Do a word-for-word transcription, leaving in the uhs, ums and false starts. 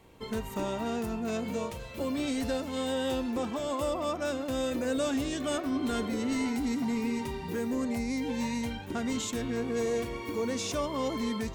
به فردا امیدم بهارم، الهی غم نبینی بمونی همیشه گل شادی به